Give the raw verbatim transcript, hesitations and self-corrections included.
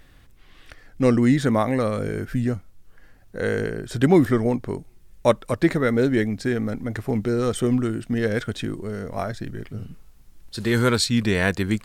når Louise mangler øh, fire. Øh, så det må vi flytte rundt på. Og, og det kan være medvirkende til, at man, man kan få en bedre, sømløs, mere attraktiv øh, rejse i virkeligheden. Så det, jeg hører dig sige, det er, at det er vigtigt